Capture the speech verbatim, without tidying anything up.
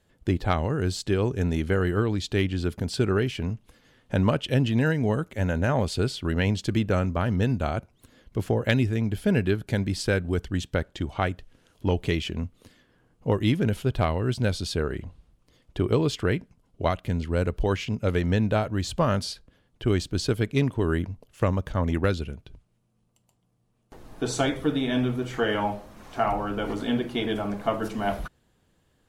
The tower is still in the very early stages of consideration, and much engineering work and analysis remains to be done by MnDOT before anything definitive can be said with respect to height, location, or even if the tower is necessary. To illustrate, Watkins read a portion of a MnDOT response to a specific inquiry from a county resident. The site for the end of the trail tower that was indicated on the coverage map